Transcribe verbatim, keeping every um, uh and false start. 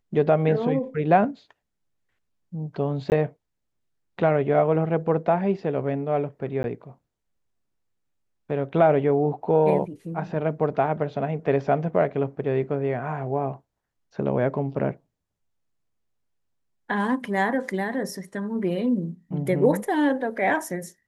Yo también soy No, freelance, entonces, claro, yo hago los reportajes y se los vendo a los periódicos. Pero claro, yo busco entiendo. hacer reportajes a personas interesantes para que los periódicos digan, ah, wow, se lo voy a comprar. Ah, claro, claro, eso está muy bien. ¿Te Ujú. gusta lo que haces?